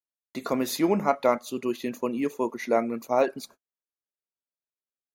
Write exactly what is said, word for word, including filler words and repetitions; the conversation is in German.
Die Kommission hat dazu durch den von ihr vorgeschlagenen Verhaltenskodex